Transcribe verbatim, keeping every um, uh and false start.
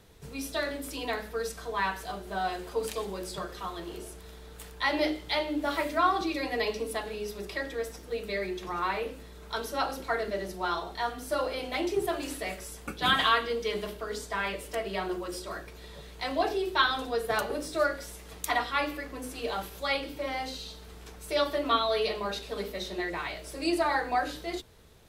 we started seeing our first collapse of the coastal wood stork colonies. And, and the hydrology during the nineteen seventies was characteristically very dry, um, so that was part of it as well. Um, so in nineteen seventy-six, John Ogden did the first diet study on the wood stork. And what he found was that wood storks had a high frequency of flagfish, sailfin molly, and marsh killifish in their diet. So these are marsh fish